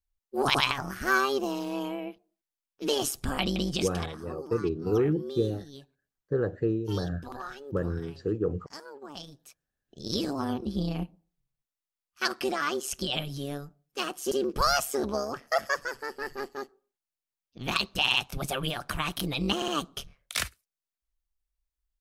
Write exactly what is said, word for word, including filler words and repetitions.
Well, hi there. This party just got a whole lot more me. Tức là khi mà mình sử dụng. Oh wait, you aren't here. How could I scare you? That's impossible. That death was a real crack in the neck.